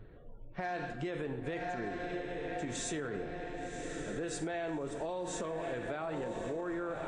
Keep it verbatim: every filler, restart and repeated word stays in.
had given victory to Syria. This man was also a valiant warrior